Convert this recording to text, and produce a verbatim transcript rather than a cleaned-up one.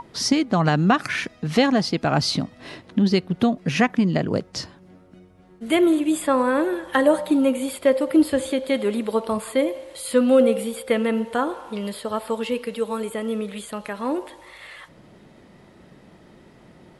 C'est dans la marche vers la séparation. Nous écoutons Jacqueline Lalouette. Dès mille huit cent un, alors qu'il n'existait aucune société de libre pensée, ce mot n'existait même pas, il ne sera forgé que durant les années mille huit cent quarante,